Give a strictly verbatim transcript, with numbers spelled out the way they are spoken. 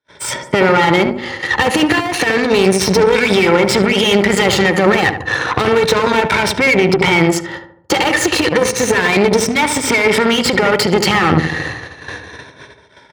said Aladdin. "I think I have found the means to deliver you and to regain possession of the lamp, on which all my prosperity depends. To execute this design, it is necessary for me to go to the town.